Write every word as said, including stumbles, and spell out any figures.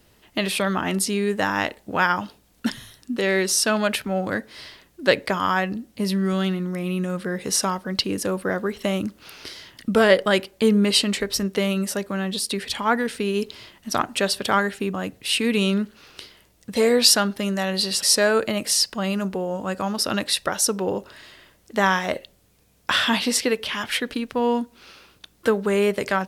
And it just reminds you that, wow, there's so much more, that God is ruling and reigning over. His sovereignty is over everything. But like in mission trips and things, like when I just do photography, it's not just photography, like shooting, there's something that is just so inexplainable, like almost unexpressible, that I just get to capture people the way that God